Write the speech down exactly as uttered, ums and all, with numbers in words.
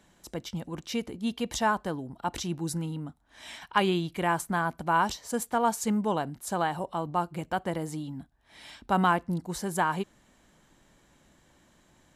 bezpečně určit díky přátelům a příbuzným. A její krásná tvář se stala symbolem celého alba Getta Terezín. Památníku se záhy